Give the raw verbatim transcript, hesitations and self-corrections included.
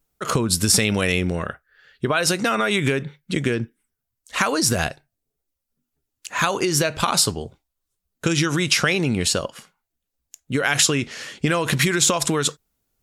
codes the same way anymore. Your body's like, no, no, you're good. You're good. How is that? How is that possible? Because you're retraining yourself. You're actually, you know, computer software is